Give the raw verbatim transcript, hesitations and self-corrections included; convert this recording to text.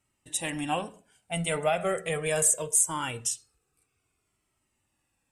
the terminal and the arrival areas outside.